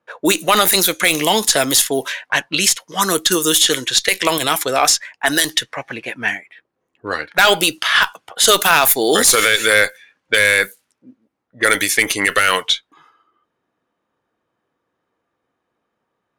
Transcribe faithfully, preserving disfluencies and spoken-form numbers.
We, one of the things we're praying long-term is for at least one or two of those children to stick long enough with us and then to properly get married. Right. That would be po- so powerful. Right, so they're, they're, they're going to be thinking about